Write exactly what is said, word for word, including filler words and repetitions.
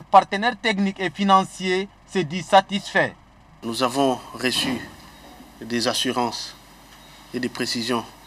partenaires techniques et financiers se disent satisfaits. Nous avons reçu des assurances et des précisions